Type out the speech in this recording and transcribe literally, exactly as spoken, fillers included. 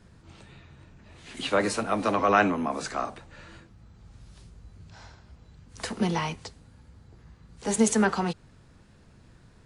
Ich war gestern Abend dann noch allein und mal was gab. Tut mir leid. Das nächste Mal komme ich.